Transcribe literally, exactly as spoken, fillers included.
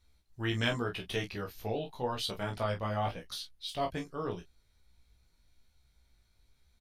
Remember to take your full course of antibiotics, stopping early.